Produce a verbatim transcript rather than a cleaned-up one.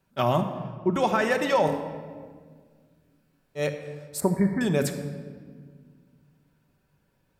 Ja, och då hajade jag eh, som till synes